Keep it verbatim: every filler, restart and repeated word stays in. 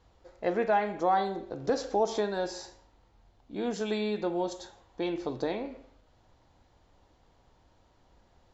Every time drawing this portion is usually the most painful thing.